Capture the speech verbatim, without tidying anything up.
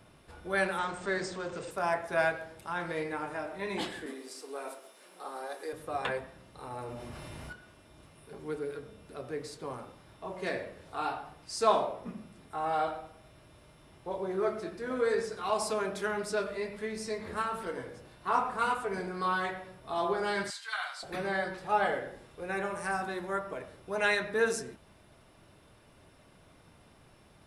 When I'm faced with the fact that I may not have any trees left uh, if I, um, with a, a big storm. Okay, uh, so uh, what we look to do is also in terms of increasing confidence. How confident am I uh, when I am stressed, when I am tired, when I don't have a work buddy, when I am busy?